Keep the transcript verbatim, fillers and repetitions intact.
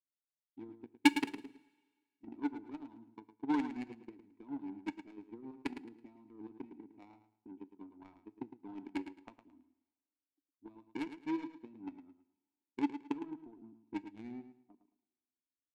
You're defeated and overwhelmed before you even get going because you're looking at your calendar, looking at your tasks, and just going, wow, this is going to be a tough one. Well, if you have been there, it's so important to use